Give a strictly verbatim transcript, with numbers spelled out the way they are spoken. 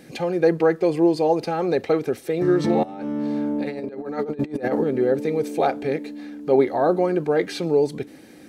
Tony, they break those rules all the time. They play with their fingers a lot, and we're not going to do that. We're going to do everything with flat pick, but we are going to break some rules.